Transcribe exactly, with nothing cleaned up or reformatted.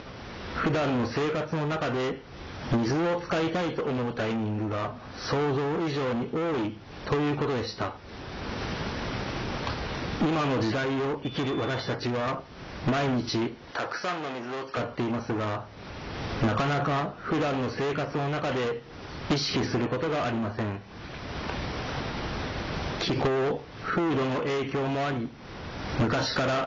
普段の生活の中で水を使いたいと思うタイミングが想像以上に多いということでした。今の時代を生きる私たちは毎日たくさんの水を使っていますが、なかなか普段の生活の中で意識することがありません。気候、風土の影響もあり、昔から